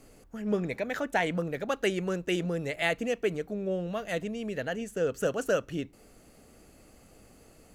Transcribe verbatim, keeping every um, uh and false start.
มึงเนี่ยก็ไม่เข้าใจมึงเนี่ยก็มาตีมึงตีมึงเนี่ยแอร์ที่นี่เป็นอย่างกูงงมากแอร์ที่นี่มีแต่หน้าที่เสิร์ฟเสิร์ฟก็เสิร์ฟผิด